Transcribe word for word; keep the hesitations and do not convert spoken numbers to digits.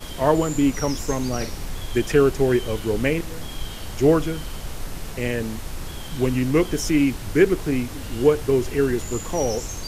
R one B comes from like the territory of Romania, Georgia, and when you look to see biblically what those areas were called,